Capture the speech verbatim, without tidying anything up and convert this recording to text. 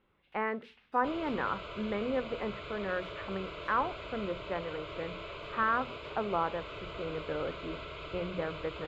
And funny enough, many of the entrepreneurs coming out from this generation have a lot of sustainability in their business